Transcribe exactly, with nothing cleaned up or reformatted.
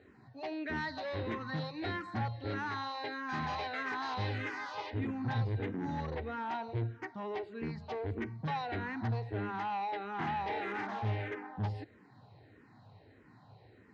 un gallo de Mazatlán y una Suburban, todos listos para empezar.